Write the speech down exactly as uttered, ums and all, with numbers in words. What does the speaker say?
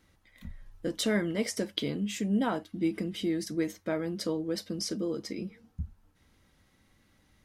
The term next of kin should not be confused with parental responsibility.